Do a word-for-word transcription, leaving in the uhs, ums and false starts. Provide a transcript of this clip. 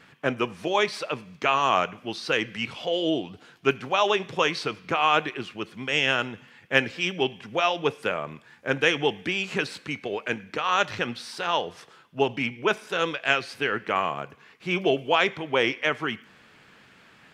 And the voice of God will say, behold, the dwelling place of God is with man, and he will dwell with them, and they will be his people, and God himself will be with them as their God. He will wipe away every